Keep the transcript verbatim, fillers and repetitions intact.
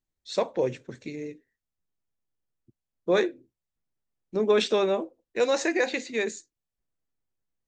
Só pode, porque. Oi? Não gostou, não? Eu não sei que assistir esse.